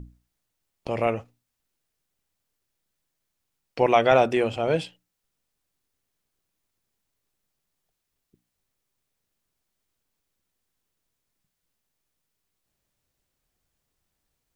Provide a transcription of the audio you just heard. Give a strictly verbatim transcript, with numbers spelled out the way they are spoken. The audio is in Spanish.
Todo raro. Por la cara, tío, ¿sabes?